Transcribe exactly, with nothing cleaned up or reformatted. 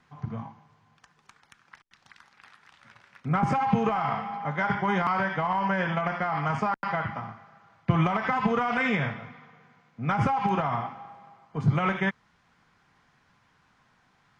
नशा बुरा, अगर कोई हमारे गांव में लड़का नशा करता तो लड़का बुरा नहीं है, नशा बुरा उस लड़के